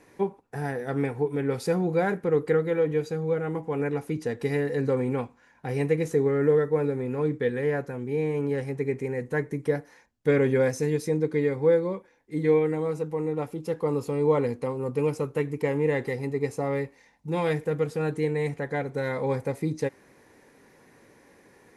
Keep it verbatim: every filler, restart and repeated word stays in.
Ah, me, ju- me lo sé jugar, pero creo que lo, yo sé jugar nada más poner la ficha, que es el, el dominó. Hay gente que se vuelve loca con el dominó y pelea también, y hay gente que tiene táctica, pero yo a veces yo siento que yo juego y yo nada más sé poner las fichas cuando son iguales. Ta- No tengo esa táctica de mira, que hay gente que sabe, no, esta persona tiene esta carta o esta ficha.